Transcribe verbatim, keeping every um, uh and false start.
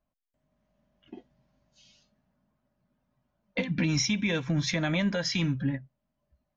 El principio de funcionamiento es simple.